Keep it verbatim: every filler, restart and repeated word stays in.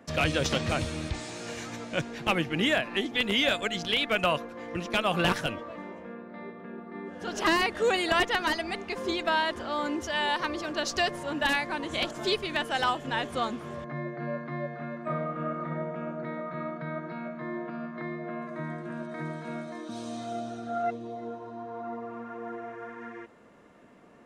Gar nicht, dass ich das kann. Aber ich bin hier, ich bin hier und ich lebe noch und ich kann auch lachen. Total cool, die Leute haben alle mitgefiebert und äh, haben mich unterstützt und da konnte ich echt viel, viel besser laufen als sonst.